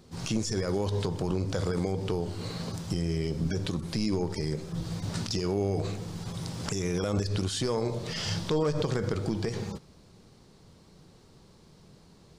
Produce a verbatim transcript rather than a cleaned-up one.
quince de agosto por un terremoto eh, destructivo que llevó eh, gran destrucción. Todo esto repercute